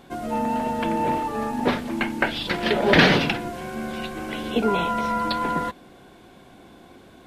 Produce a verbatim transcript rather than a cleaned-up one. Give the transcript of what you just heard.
Isn't it?